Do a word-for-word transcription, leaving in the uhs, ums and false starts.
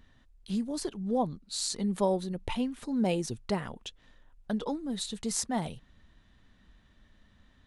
He was at once involved in a painful maze of doubt and almost of dismay.